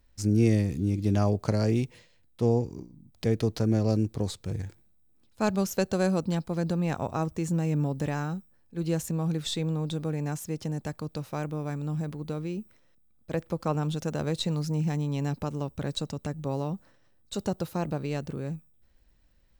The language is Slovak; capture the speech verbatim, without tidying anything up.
znie niekde na okraji, to tejto téme len prospeje. Farbou Svetového dňa povedomia o autizme je modrá. Ľudia si mohli všimnúť, že boli nasvietené takouto farbou aj mnohé budovy. Predpokladám, že teda väčšinu z nich ani nenapadlo, prečo to tak bolo. Čo táto farba vyjadruje?